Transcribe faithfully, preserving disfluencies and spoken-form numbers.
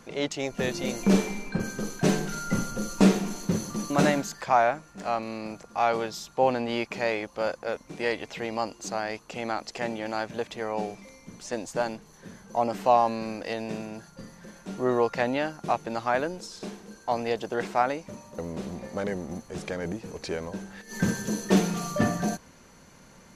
eighteen thirteen. My name's Kaya. Um, I was born in the U K, but at the age of three months I came out to Kenya, and I've lived here all since then, on a farm in rural Kenya, up in the highlands, on the edge of the Rift Valley. Um, my name is Kennedy Otieno.